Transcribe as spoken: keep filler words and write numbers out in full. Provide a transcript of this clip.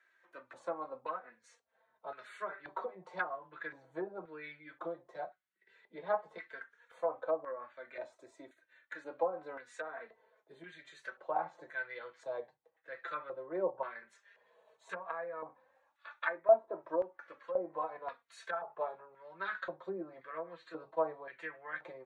the some of the buttons on the front, you couldn't tell because visibly you couldn't tell. You'd have to take the front cover off, I guess, to see if, because the buttons are inside. There's usually just a plastic on the outside that cover the real buttons. So I um I must have broke the play button, or stop button, well, not completely, but almost to the point where it didn't work anymore.